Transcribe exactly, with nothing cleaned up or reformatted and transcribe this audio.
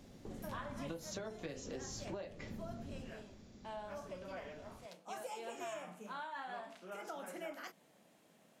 The surface is slick.